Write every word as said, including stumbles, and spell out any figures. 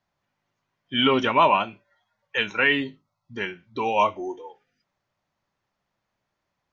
Lo llamaban "el rey del do agudo".